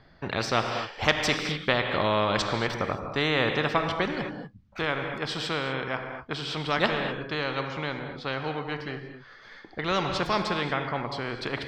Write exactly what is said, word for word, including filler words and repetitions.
Altså haptic feedback og at komme efter dig. Det, det er da faktisk spændende. Det er det. Jeg synes, øh, ja. jeg synes som sagt, ja. det, det er revolutionerende. Så jeg håber virkelig... Jeg glæder mig. Se frem til, at det engang kommer til, til Xbox.